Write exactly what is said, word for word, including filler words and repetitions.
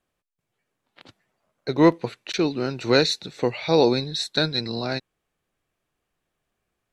A group of children dressed for Halloween stand in line.